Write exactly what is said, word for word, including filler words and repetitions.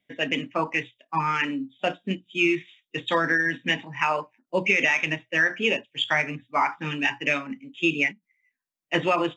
I've been focused on substance use disorders, mental health, opioid agonist therapy, that's prescribing Suboxone, methadone, and Tedian, as well as